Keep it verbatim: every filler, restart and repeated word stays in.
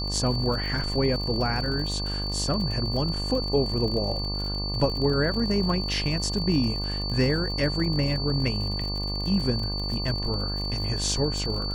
Some were halfway up the ladders, some had one foot over the wall, but wherever they might chance to be, there every man remained, even the Emperor and his sorcerer.